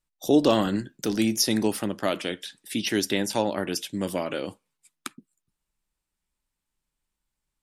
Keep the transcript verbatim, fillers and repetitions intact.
"Hold On", the lead single from the project, features dancehall artist Mavado.